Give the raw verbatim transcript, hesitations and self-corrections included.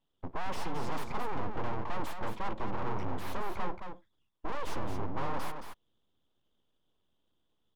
Пасек за скромным промком с потертой дорожной сумкой, носом зубас.